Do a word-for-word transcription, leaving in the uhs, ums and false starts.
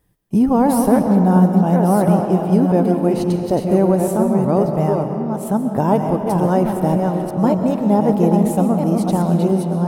You are certainly not in the minority if you've ever wished that there was some roadmap, some guidebook to life that might make navigating some of these challenges